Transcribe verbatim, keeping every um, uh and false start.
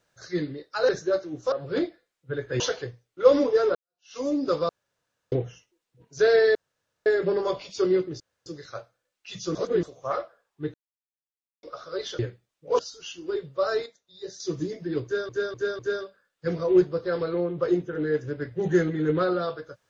להתחיל מא' לשדה התעופה, להמריא ולטייל שקט. לא מעוניין לעשות שום דבר ראש. זה, בוא נאמר, קיצוניות מסוג אחד. קיצוניות בהפוכה, אחרי שנים. עשו שיעורי בית יסודיים ביותר, יותר, יותר, יותר. הם ראו את בתי המלון באינטרנט ובגוגל מלמעלה,